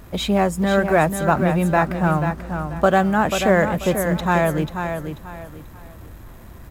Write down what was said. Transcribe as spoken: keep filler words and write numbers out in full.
She has no she regrets has no about regrets moving, back, about moving home, back home, but I'm not but sure I'm not if sure it's entirely. If it's entirely